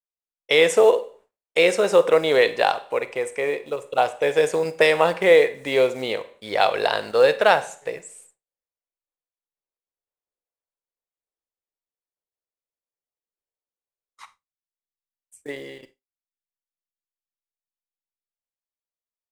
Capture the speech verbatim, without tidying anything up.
Eso, eso es otro nivel ya, porque es que los trastes es un tema que, Dios mío, y hablando de trastes, sí,